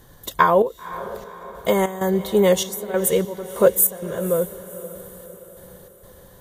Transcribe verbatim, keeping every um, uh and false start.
out. And, you know, she said I was able to put some emo-